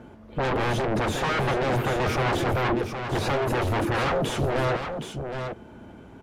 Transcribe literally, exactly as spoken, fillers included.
La presentació d'aquesta resolució de santes diferents